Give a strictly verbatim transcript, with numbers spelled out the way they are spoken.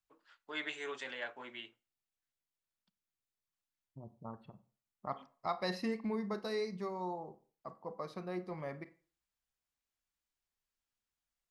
कोई भी हीरो चलेगा, कोई भी। अच्छा अच्छा। आप आप ऐसी एक मूवी बताइए जो आपको पसंद आई तो मैं भी।